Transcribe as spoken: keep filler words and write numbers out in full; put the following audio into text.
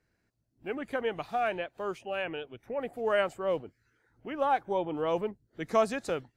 Then we come in behind that first laminate with twenty-four ounce roving. We like woven roving because it's a